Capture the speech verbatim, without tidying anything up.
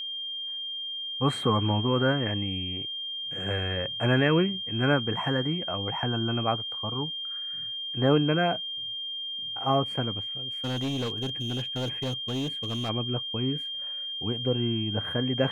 بص، هو الموضوع ده يعني آه انا ناوي ان انا بالحاله دي او الحاله اللي انا بعد التخرج، ناوي ان انا اقعد سنه. مثلا السنه دي لو قدرت ان انا اشتغل فيها كويس واجمع مبلغ كويس ويقدر يدخل لي دخل